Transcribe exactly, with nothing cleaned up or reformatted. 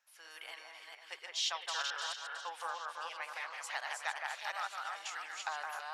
food and put shelter over me and my family's head. I've got a cat on the tree.